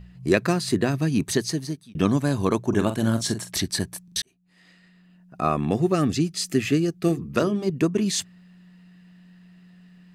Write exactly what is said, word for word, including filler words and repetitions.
jaká si dávají předsevzetí do nového roku devatenáct set třicet tři. A mohu vám říct, že je to velmi dobrý způsob.